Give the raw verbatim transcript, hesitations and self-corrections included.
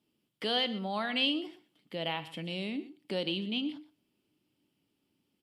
Good morning, good afternoon, good evening.